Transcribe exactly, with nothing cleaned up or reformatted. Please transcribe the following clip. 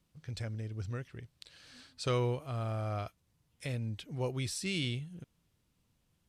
contaminated with mercury. So, uh, and what we see